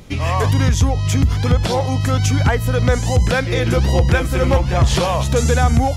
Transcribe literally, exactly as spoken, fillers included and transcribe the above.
Et tous les jours tu te le prends où que tu ailles, c'est le même problème. Et le problème c'est le manque d'argent. Je donne de l'amour